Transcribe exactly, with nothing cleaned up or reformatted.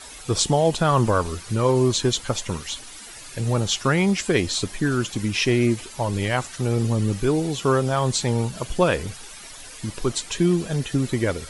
The small-town barber knows his customers, and when a strange face appears to be shaved on the afternoon when the bills are announcing a play, he puts two and two together.